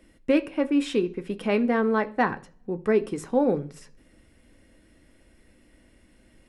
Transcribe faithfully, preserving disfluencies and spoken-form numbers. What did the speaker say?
Big heavy sheep, if he came down like that, will break his horns.